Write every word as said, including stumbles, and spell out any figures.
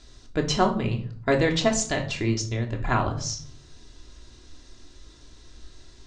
But tell me, are there chestnut trees near the palace?